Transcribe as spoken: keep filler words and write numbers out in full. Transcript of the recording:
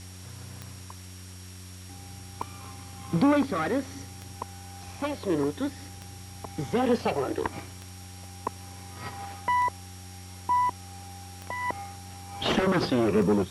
Duas horas, seis minutos, zero segundo. Chama-se revolução.